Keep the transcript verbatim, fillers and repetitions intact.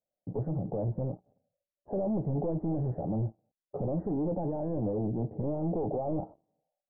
不是很关心了。他到目前关心的是什么呢？可能是一个大家认为已经平安过关了，